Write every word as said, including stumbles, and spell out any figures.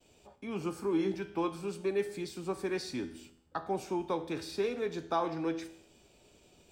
e usufruir de todos os benefícios oferecidos. A consulta ao terceiro edital de notificação